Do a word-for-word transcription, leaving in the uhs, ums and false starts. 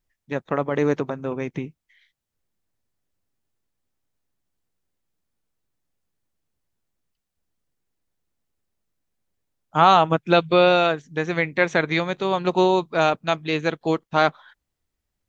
जब थोड़ा बड़े हुए तो बंद हो गई थी। हाँ मतलब अ, जैसे विंटर सर्दियों में तो हम लोग को अ, अपना ब्लेजर कोट था,